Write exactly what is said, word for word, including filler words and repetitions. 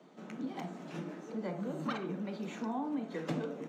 Yes. Is that good for you? Make you strong, make your cook.